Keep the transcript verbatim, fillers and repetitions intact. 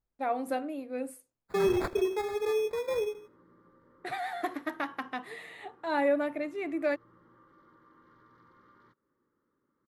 Pra uns amigos. Ah, eu não acredito. Então,